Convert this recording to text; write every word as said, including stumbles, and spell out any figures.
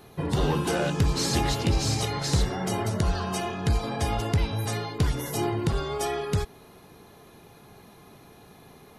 Order sixty-six.